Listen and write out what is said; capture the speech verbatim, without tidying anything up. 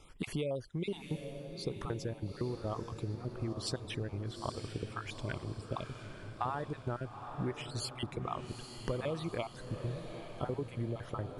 If you ask me, said Prince Andrew without looking up, he was censuring his father for the first time in his life. I did not wish to speak about it, but as you asked me, I will give you my frank